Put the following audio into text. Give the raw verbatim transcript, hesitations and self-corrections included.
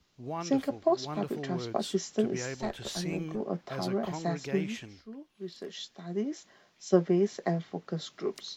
Wonderful, Singapore's public transport system is set under a thorough assessment through research studies, surveys, and focus groups.